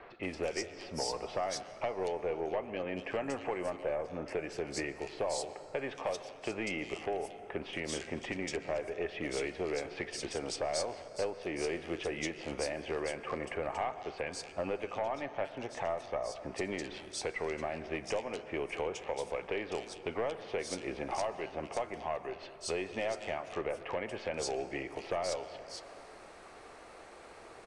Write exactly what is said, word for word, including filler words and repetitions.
is that it's more of the same. Overall, there were one million two hundred forty-one thousand thirty-seven vehicles sold. That is close to the year before. Consumers continue to favour S U Vs with around sixty percent of sales. L C Vs, which are utes and vans, are around twenty-two point five percent, and the decline in passenger car sales continues. Petrol remains the dominant fuel choice, followed by diesel. The growth segment is in hybrids and plug-in hybrids. These now account for about twenty percent of all vehicle sales.